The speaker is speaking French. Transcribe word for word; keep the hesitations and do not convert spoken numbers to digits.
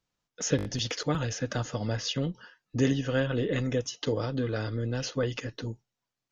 Cette victoire et cette information délivrèrent les Ngati Toa de la menace Waikato.